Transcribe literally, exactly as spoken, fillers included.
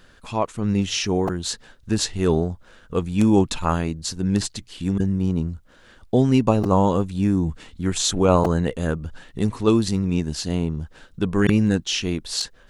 Caught from these shores, this hill, of you, O tides, the mystic human meaning. Only by law of you, your swell and ebb, enclosing me the same, the brain that shapes,